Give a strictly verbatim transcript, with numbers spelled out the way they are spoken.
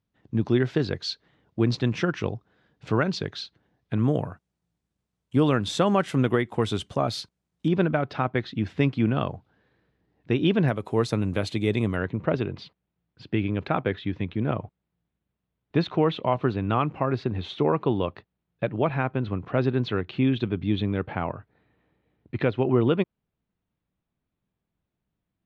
nuclear physics, Winston Churchill, forensics, and more. You'll learn so much from the Great Courses Plus, even about topics you think you know. They even have a course on investigating American presidents. Speaking of topics you think you know. This course offers a nonpartisan historical look at what happens when presidents are accused of abusing their power. Because what we're living